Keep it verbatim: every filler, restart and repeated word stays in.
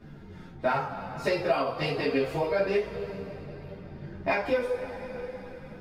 Tá? Central tem T V Full H D. Aqui eu